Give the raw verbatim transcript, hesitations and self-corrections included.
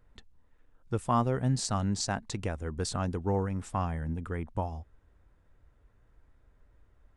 The father and son sat together beside the roaring fire in the great ball.